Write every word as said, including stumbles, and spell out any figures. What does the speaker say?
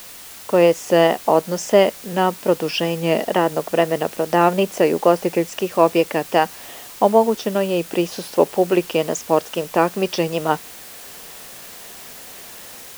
koje se odnose na produženje radnog vremena prodavnica i ugostiteljskih objekata. Omogućeno je i prisustvo publike na sportskim takmičenjima.